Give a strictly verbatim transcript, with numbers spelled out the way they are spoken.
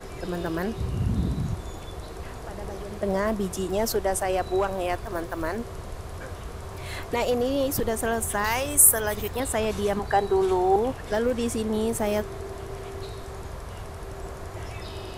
teman-teman. Pada bagian tengah bijinya sudah saya buang ya teman-teman. Nah, ini sudah selesai. Selanjutnya saya diamkan dulu. Lalu di sini saya